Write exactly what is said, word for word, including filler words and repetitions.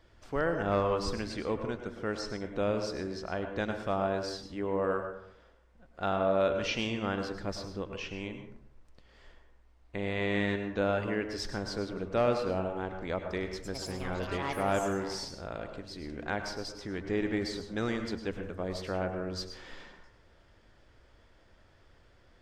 Fuero, as soon as you open it, the first thing it does is identifies your uh, machine. Mine is a custom-built machine. And uh, here it just kind of shows what it does. It automatically updates missing out-of-date drivers, uh, gives you access to a database of millions of different device drivers.